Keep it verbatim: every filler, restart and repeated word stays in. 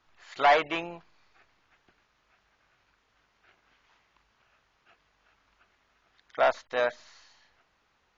sliding clusters